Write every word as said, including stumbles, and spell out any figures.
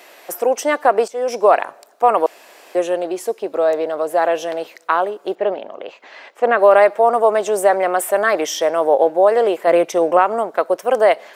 stručnjaka biće još gora. Ponovo bilježeni visoki brojevi novozaraženih, ali i preminulih. Crna Gora je ponovo među zemljama sa najviše novo oboljelih, a riječ je uglavnom, kako tvrde,